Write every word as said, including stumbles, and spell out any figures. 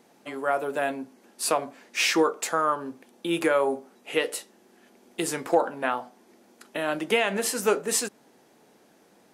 rather than some short-term ego hit is important now. And again, this is the this is